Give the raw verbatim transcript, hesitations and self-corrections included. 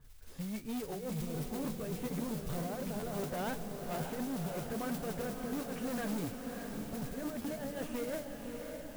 CEO भरपूर पैसे घेऊन फरार झाला होता असे मी वर्तमानपत्रात कधी म्हटले नाही. कुठे म्हटले आहे असे?